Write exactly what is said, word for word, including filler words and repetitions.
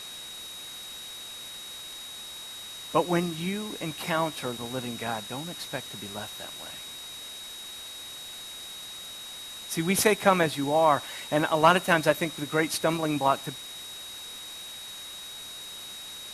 But when you encounter the living God, don't expect to be left that way. See, we say come as you are, and a lot of times I think the great stumbling block to